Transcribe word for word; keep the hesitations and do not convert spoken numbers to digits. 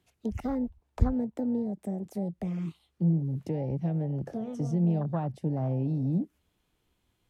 你看，他们都没有长嘴巴。嗯，对，他们只是没有画出来而已。